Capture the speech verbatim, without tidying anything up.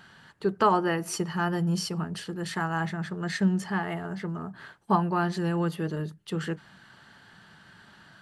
就倒在其他的你喜欢吃的沙拉上，什么生菜呀、什么黄瓜之类，我觉得就是